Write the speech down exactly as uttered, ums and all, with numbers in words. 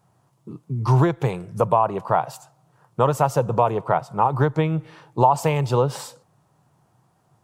gripping the body of Christ. Notice I said the body of Christ, not gripping Los Angeles,